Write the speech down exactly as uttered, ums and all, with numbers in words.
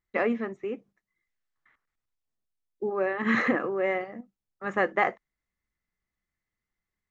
قوي فنسيت و... وما صدقت